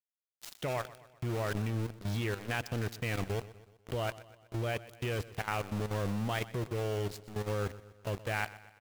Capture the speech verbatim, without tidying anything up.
start to our new year, and that's understandable, but let's just have more micro goals, more of that